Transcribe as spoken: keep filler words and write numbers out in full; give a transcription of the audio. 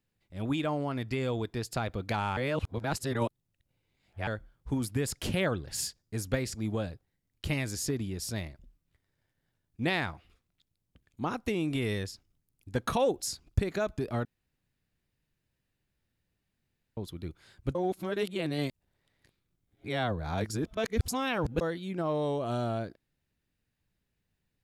And we don't want to deal with this type of guy who's this careless, is basically what Kansas City is saying. Now, my thing is, the Colts pick up the or Colts would do, but for the again, yeah, right. It's like it's fine, but you know, uh,